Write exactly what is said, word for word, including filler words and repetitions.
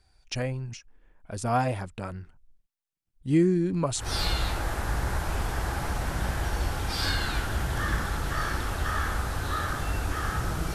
change as I have done. You must...